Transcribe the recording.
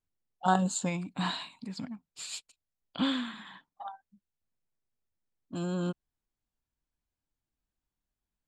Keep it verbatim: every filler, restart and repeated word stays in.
Ay, sí. Ay, Dios mío.